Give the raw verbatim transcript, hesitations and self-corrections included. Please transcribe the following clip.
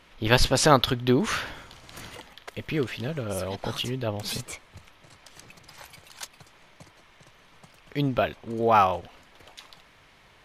Il va se passer un truc de ouf. Et puis au final, euh, on continue d'avancer. Une balle. Waouh.